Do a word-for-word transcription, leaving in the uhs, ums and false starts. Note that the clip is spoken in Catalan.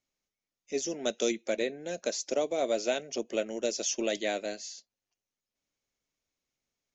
És un matoll perenne que es troba a vessants o planures assolellades.